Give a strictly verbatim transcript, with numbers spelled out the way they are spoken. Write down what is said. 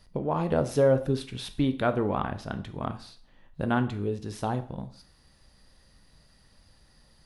But why does Zarathustra speak otherwise unto us than unto his disciples?